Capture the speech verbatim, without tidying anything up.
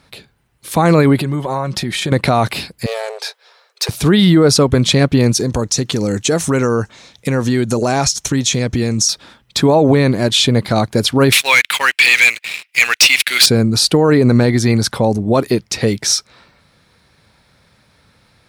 Finally, we can move on to Shinnecock and to three U S Open champions in particular. Jeff Ritter interviewed the last three champions to all win at Shinnecock. That's Ray Floyd, Corey Pavin, and Retief Goosen. The story in the magazine is called What It Takes.